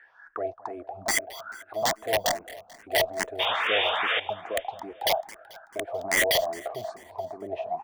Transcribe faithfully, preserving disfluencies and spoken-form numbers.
Breathe deep and deep. From that point on, he gave into the distress which had been brought to the attack, which was now growing, increasing and diminishing.